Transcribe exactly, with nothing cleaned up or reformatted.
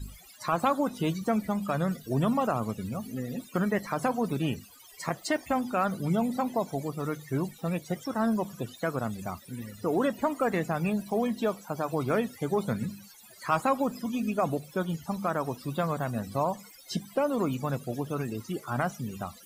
자사고 재지정 평가는 오 년마다 하거든요. 네. 그런데 자사고들이 자체 평가한 운영성과 보고서를 교육청에 제출하는 것부터 시작을 합니다. 네. 올해 평가 대상인 서울지역 자사고 열세 곳은 자사고 주기기가 목적인 평가라고 주장을 하면서 집단으로 이번에 보고서를 내지 않았습니다.